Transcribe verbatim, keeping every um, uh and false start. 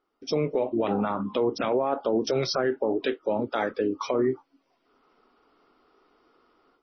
中國雲南到爪哇島中西部的廣大地區。